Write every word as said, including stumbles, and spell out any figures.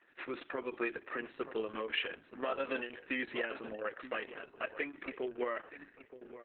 was probably the principal emotion, rather than enthusiasm or excitement. I think people were